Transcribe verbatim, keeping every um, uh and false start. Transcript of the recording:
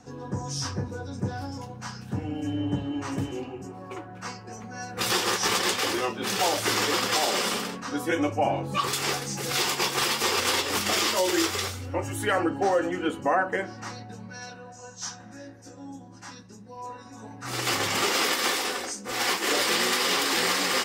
I'm just pausing, hitting pause. Just hitting the pause. Don't you see I'm recording, you just barking?